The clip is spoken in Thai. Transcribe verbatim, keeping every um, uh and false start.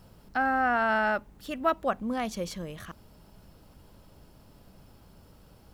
เอ่อคิดว่าปวดเมื่อยเฉยๆค่ะ